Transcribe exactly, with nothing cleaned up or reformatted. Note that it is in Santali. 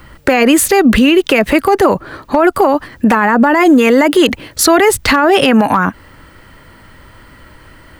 ᱯᱮᱨᱤᱥ ᱨᱮ ᱵᱷᱤᱲ ᱠᱮᱯᱷᱮ ᱠᱚᱫᱚ ᱦᱚᱲ ᱠᱚ ᱫᱟᱬᱟ ᱵᱟᱲᱟᱭ ᱧᱮᱞ ᱞᱟᱹᱜᱤᱫ ᱥᱚᱨᱮᱥ ᱴᱷᱟᱶ ᱮ ᱮᱢᱚᱜᱼᱟ ᱾